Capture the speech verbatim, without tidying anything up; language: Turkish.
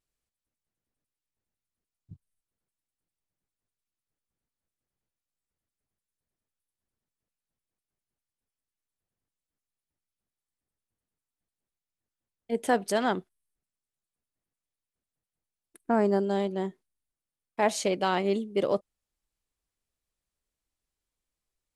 E tabii canım. Aynen öyle. Her şey dahil bir ot.